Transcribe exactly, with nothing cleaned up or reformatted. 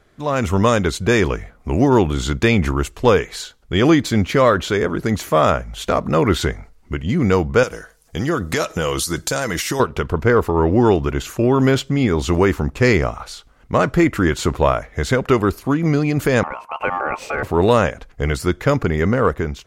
Headlines remind us daily, the world is a dangerous place. The elites in charge say everything's fine, stop noticing, but you know better. And your gut knows that time is short to prepare for a world that is four missed meals away from chaos. My Patriot Supply has helped over three million families for Reliant and is the company Americans